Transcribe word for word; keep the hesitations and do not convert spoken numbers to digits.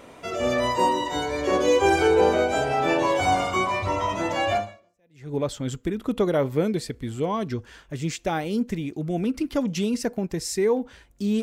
Regulações. O período que eu estou gravando esse episódio, a gente está entre o momento em que a audiência aconteceu e